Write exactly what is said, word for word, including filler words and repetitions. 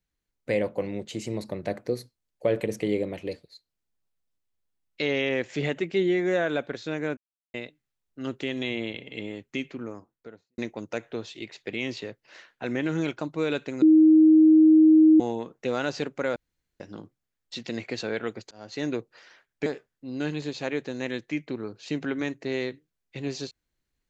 pero con muchísimos contactos, ¿cuál crees que llegue más lejos? Eh, fíjate que llega la persona que no tiene, no tiene, eh, título, pero tiene contactos y experiencia. Al menos en el campo de la tecnología, te van a hacer pruebas, ¿no? Si tenés que saber lo que estás haciendo. Pero no es necesario tener el título, simplemente es necesario